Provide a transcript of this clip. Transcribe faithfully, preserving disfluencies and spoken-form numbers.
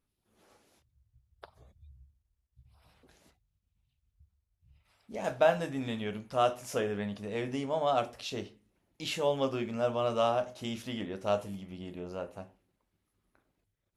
Ya ben de dinleniyorum. Tatil sayılır benimki de. Evdeyim ama artık şey, iş olmadığı günler bana daha keyifli geliyor. Tatil gibi geliyor zaten.